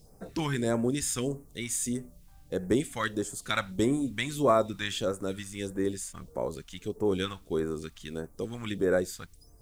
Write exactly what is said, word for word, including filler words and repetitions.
a torre, né? A munição em si é bem forte, deixa os caras bem, bem zoados, deixa as navezinhas deles. Uma pausa aqui que eu tô olhando coisas aqui, né? Então vamos liberar isso aqui.